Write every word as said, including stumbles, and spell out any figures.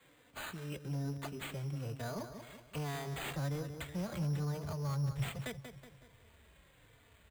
He moved to San Diego and started trail angling along the Pacific.